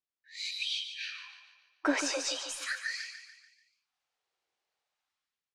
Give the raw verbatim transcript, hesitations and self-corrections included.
ご主人様。